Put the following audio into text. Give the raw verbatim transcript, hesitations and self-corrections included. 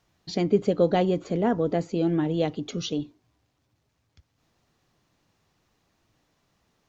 Sentitzeko gai ez zela bota zion Mariak itsusi.